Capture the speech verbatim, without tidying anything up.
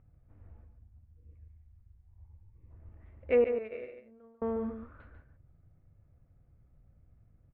Eh, no.